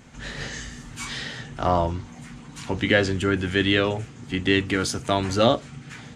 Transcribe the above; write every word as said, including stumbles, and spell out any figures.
Um, hope you guys enjoyed the video. If you did, give us a thumbs up.